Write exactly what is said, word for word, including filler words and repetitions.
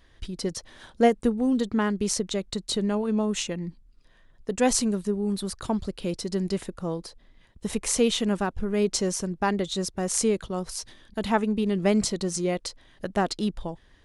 repeated, "Let the wounded man be subjected to no emotion." The dressing of the wounds was complicated and difficult. The fixation of apparatus and bandages by cerecloths not having been invented as yet at that epoch.